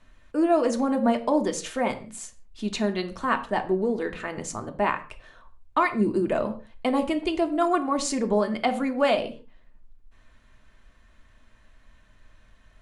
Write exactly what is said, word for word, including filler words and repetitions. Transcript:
Udo is one of my oldest friends. He turned and clapped that bewildered highness on the back. Aren't you, Udo? And I can think of no one more suitable in every way.